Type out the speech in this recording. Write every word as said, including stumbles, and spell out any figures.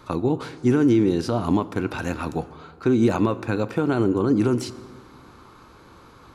하고 이런 의미에서 암호화폐를 발행하고 그리고 이 암호화폐가 표현하는 거는 이런